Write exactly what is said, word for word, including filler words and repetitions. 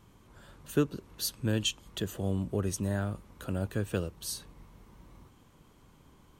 Philips merged to form what is now ConocoPhillips.